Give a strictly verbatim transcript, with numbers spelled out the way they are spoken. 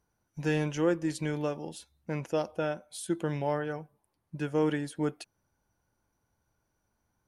They enjoyed these new levels and thought that "Super Mario" devotees would too.